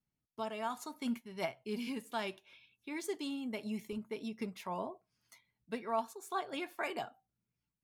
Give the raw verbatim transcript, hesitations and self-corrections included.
But I also think that it is like, here's a being that you think that you control, but you're also slightly afraid of.